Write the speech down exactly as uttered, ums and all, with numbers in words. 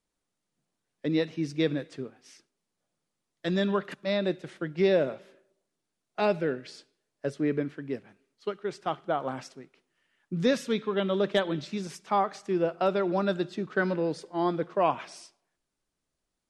And yet he's given it to us. And then we're commanded to forgive others as we have been forgiven. That's what Chris talked about last week. This week we're going to look at when Jesus talks to the other, one of the two criminals on the cross.